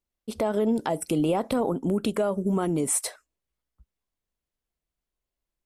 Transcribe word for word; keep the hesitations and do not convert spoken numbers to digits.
sich darin als gelehrter und mutiger Humanist.